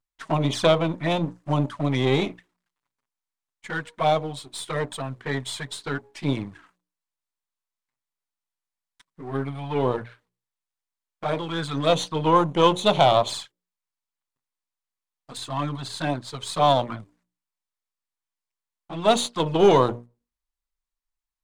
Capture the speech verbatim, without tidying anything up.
twenty-seven and one twenty-eight. Church Bibles, it starts on page six thirteen. The word of the Lord. The title is, Unless the Lord Builds the House, a Song of Ascents of Solomon. Unless the Lord